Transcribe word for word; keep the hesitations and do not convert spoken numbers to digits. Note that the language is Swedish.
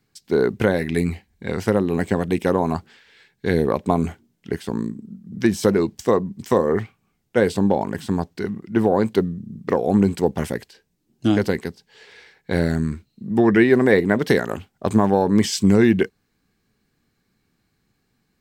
prägling. Föräldrarna kan vara likadana. Att man liksom visade upp för, för dig som barn liksom, att det, det var inte bra om det inte var perfekt. Nej. Helt enkelt. Um, både genom egna beteenden. Att man var missnöjd.